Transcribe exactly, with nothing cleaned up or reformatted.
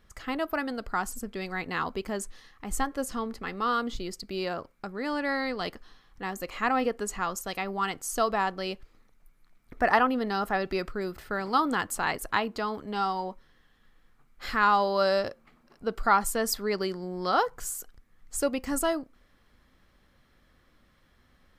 It's kind of what I'm in the process of doing right now, because I sent this home to my mom. She used to be a, a realtor, like, and I was like, how do I get this house? Like, I want it so badly, but I don't even know if I would be approved for a loan that size. I don't know how uh, the process really looks. So because I